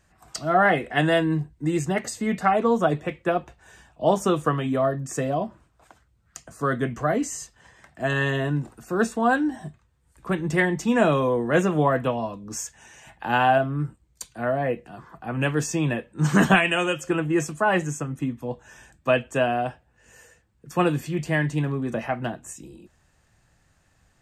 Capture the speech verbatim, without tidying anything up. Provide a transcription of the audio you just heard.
All right, and then these next few titles I picked up also from a yard sale for a good price. And first one, Quentin Tarantino, Reservoir Dogs. Um, all right, I've never seen it. I know that's going to be a surprise to some people, but uh, it's one of the few Tarantino movies I have not seen.